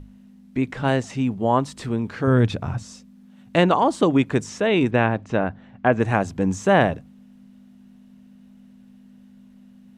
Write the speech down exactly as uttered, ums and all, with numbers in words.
because he wants to encourage us. And also we could say that, uh, as it has been said,